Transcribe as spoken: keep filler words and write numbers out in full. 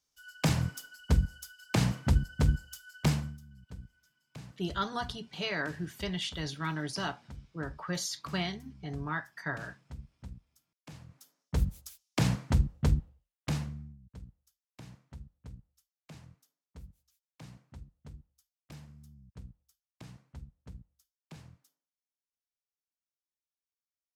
The unlucky pair who finished as runners-up were Chris Quinn and Mark Kerr.